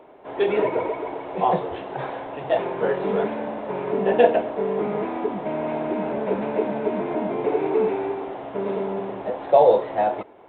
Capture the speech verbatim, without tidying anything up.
Good music though. Awesome. Yeah, very smart. That skull looks happy.